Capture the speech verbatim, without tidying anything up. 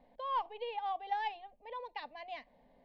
ก็ออกไปดิออกไปเลยไม่ต้องมากลับมาเนี่ย